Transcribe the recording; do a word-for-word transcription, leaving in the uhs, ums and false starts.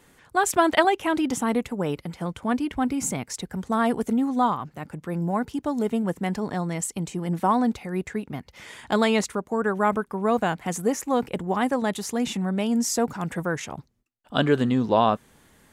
Last month, L A County decided to wait until twenty twenty-six to comply with a new law that could bring more people living with mental illness into involuntary treatment. LAist reporter Robert Garova has this look at why the legislation remains so controversial. Under the new law,